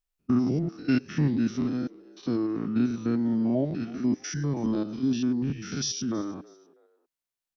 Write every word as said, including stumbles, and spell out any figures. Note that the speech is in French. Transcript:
L'eau est une des vedettes de l'événement et clôture la deuxième nuit du festival.